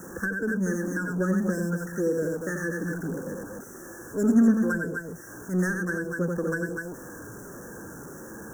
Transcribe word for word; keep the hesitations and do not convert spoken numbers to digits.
Put from him not one thing was created that has been created. In him was life, and that life was the light